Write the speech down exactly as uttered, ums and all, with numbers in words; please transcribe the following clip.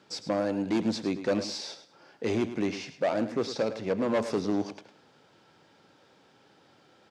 das meinen Lebensweg ganz erheblich beeinflusst hat. Ich habe immer versucht,